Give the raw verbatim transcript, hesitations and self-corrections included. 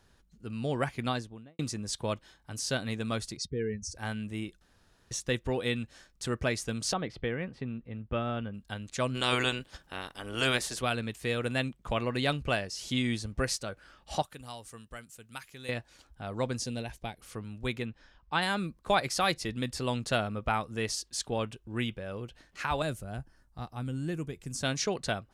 the more recognisable names in the squad, and certainly the most experienced, and the they've brought in to replace them some experience in, in Byrne and, and John Nolan uh, and Lewis as well in midfield, and then quite a lot of young players, Hughes and Bristow, Hockenhull from Brentford, McAleer, uh, Robinson the left back from Wigan. I am quite excited mid to long term about this squad rebuild. However, uh, I'm a little bit concerned short term.